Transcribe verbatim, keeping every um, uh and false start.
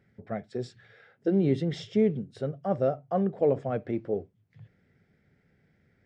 practice than using students and other unqualified people.